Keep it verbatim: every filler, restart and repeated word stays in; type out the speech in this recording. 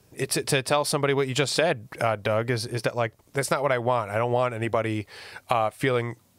It's to tell somebody what you just said, uh, Doug, is, is that like, that's not what I want. I don't want anybody uh, feeling